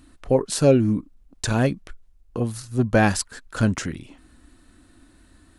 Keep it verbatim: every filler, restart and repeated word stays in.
Port Salut, type of the Basque Country.